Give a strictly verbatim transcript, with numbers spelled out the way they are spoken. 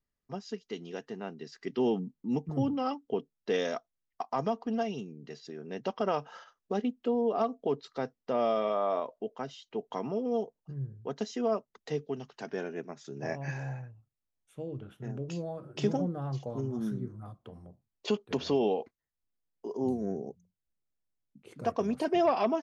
甘すぎて苦手なんですけど、向こううん。のあんこってあ甘くないんですよね。だから、割とあんこを使ったお菓子とかも、うん。私は抵抗なく食べられますね。ああ、そうですね。ねき僕も日本基本、のあんこは甘すぎうん、るなと思っちょっとて、そう、うん、うん、控えだから見た目てますけど。は甘